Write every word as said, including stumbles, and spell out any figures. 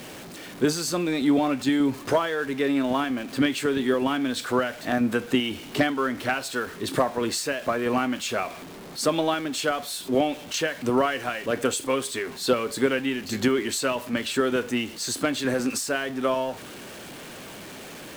This is something that you want to do prior to getting in alignment to make sure that your alignment is correct and that the camber and caster is properly set by the alignment shop. Some alignment shops won't check the ride height like they're supposed to, so it's a good idea to do it yourself. Make sure that the suspension hasn't sagged at all.